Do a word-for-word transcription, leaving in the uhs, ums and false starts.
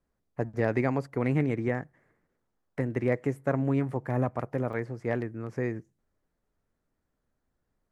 Allá digamos que una ingeniería tendría que estar muy enfocada a la parte de las redes sociales, no sé.